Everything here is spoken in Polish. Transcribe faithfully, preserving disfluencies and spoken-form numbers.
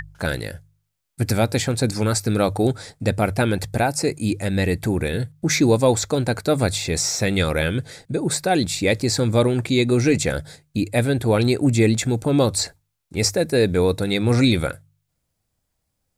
W dwa tysiące dwunastym roku Departament Pracy i Emerytury usiłował skontaktować się z seniorem, by ustalić, jakie są warunki jego życia i ewentualnie udzielić mu pomocy. Niestety było to niemożliwe.